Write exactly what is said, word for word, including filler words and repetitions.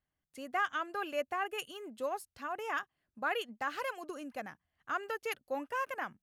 ᱪᱮᱫᱟᱜ ᱟᱢ ᱫᱚ ᱞᱮᱛᱟᱲ ᱜᱮ ᱤᱧ ᱡᱚᱥ ᱴᱷᱟᱶ ᱨᱮᱭᱟᱜ ᱵᱟᱹᱲᱤᱡ ᱰᱟᱦᱟᱨᱮᱢ ᱩᱫᱩᱜ ᱟᱹᱧ ᱠᱟᱱᱟ ? ᱟᱢ ᱫᱚ ᱪᱮᱫ ᱠᱚᱝᱠᱟ ᱟᱠᱟᱱᱟᱢ ?